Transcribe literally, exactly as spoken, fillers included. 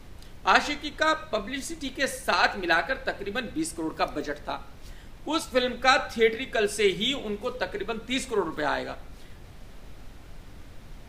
आशिकी का पब्लिसिटी के साथ मिलाकर तकरीबन बीस करोड़ का बजट था। उस फिल्म का थिएट्रिकल से ही उनको तकरीबन तीस करोड़ रुपए आएगा।